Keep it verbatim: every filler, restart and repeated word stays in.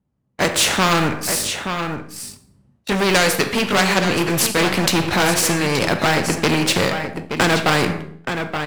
a chance, a chance to realise that people I hadn't even spoken to personally about the Billy trip and about and about